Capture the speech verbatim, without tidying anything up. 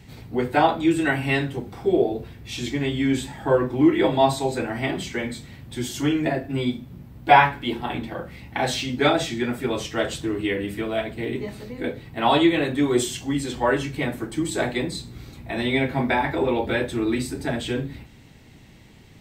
Without using her hand to pull, she's going to use her gluteal muscles and her hamstrings to swing that knee back behind her. As she does, she's going to feel a stretch through here. Do you feel that, Katie? Yes, I do. Good. And all you're going to do is squeeze as hard as you can for two seconds, and then you're going to come back a little bit to release the tension.